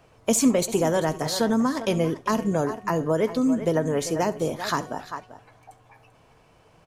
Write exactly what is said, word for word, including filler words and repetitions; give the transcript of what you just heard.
Es investigadora taxónoma en el Arnold Arboretum de la Universidad de Harvard.